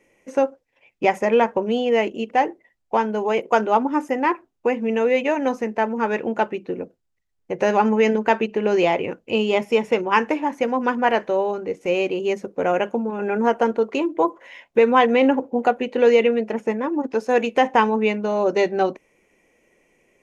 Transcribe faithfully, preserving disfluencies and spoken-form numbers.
eso y hacer la comida y tal, cuando voy, cuando vamos a cenar, pues mi novio y yo nos sentamos a ver un capítulo. Entonces vamos viendo un capítulo diario y así hacemos. Antes hacíamos más maratón de series y eso, pero ahora como no nos da tanto tiempo, vemos al menos un capítulo diario mientras cenamos. Entonces ahorita estamos viendo Death Note.